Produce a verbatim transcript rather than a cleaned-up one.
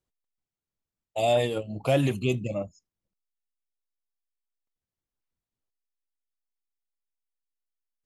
ايوه مكلف جدا اصلا.